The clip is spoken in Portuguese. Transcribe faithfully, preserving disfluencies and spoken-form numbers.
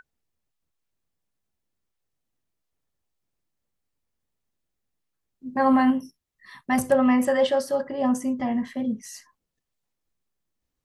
Pelo menos, mas pelo menos você deixou sua criança interna feliz.